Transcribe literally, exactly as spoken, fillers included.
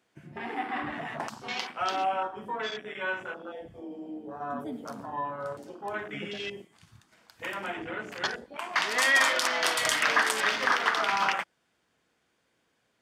Uh, before anything else, I'd like to uh, thank our supportive area managers, sir. Yay! Yay!